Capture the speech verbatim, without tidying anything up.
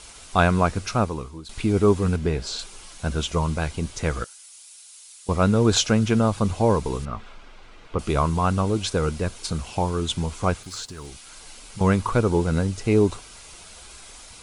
I am like a traveller who has peered over an abyss and has drawn back in terror. What I know is strange enough and horrible enough, but beyond my knowledge there are depths and horrors more frightful still, more incredible than any tale